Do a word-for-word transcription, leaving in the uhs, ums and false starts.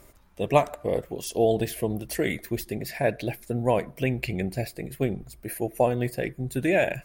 The blackbird watched all this from the tree, twisting its head left and right, blinking and testing its wings, before finally taking to the air.